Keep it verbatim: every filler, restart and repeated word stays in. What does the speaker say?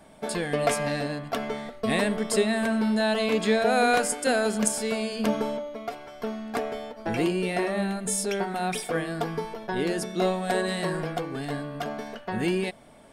turn his head and pretend that he just doesn't see. The answer, my friend, is blowing in the wind. The